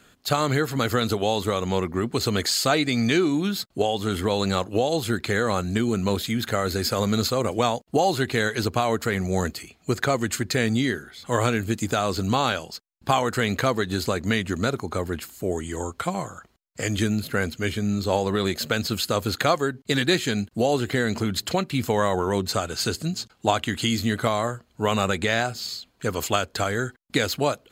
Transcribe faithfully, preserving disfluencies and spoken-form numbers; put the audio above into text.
Tom here from my friends at Walser Automotive Group with some exciting news. Walser's rolling out Walser Care on new and most used cars they sell in Minnesota. Well, Walser Care is a powertrain warranty with coverage for ten years or one hundred fifty thousand miles. Powertrain coverage is like major medical coverage for your car. Engines, transmissions, all the really expensive stuff is covered. In addition, Walser Care includes twenty-four hour roadside assistance. Lock your keys in your car, run out of gas, you have a flat tire. Guess what?